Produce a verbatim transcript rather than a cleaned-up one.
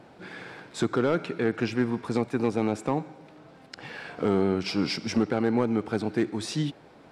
Ce colloque euh, que je vais vous présenter dans un instant, euh, je, je, je me permets moi de me présenter aussi.